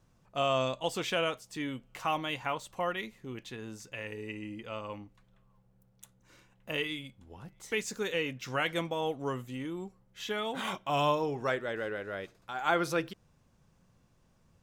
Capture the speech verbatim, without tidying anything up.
Uh, also, shout outs to Kame House Party, which is a um, a what? Basically a Dragon Ball review show. Oh, right, right, right, right, right. I, I was like,